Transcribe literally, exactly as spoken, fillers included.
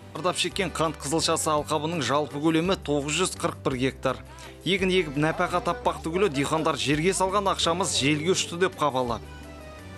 Зардап шеккен қант қызылшасы алқабының жалпы көлемі тоғыз жүз қырық бір гектар. Егін егіп нәпақа таппақ түгілі диқандар жерге салған ақшамыз желге ұшты деп қапалы.